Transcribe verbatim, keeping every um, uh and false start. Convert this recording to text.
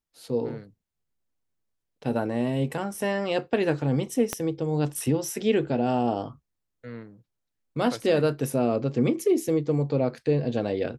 そう。うん。ただね、いかんせん、やっぱりだから三井住友が強すぎるから、うん。ましてや、だ確かに。ってさ、だって三井住友と楽天、あ、じゃないや、